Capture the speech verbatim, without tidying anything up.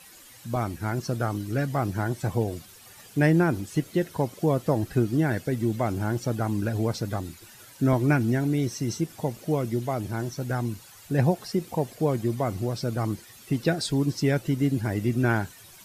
บ้านหางสะดำและบ้านหางสะโหงในนั้นสิบเจ็ดครอบครัวต้องถูกย้ายไปอยู่บ้านหางสะดำและหัวสะดำนอกนั้นยังมีสี่สิบครอบครัวอยู่บ้านหางสะดำและหกสิบครอบครัวอยู่บ้านหัวสะดำที่จะสูญเสียที่ดินไหดินนา